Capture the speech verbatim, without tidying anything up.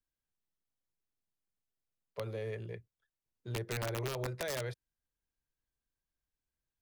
Pues le, le, le pegaré una vuelta y a ver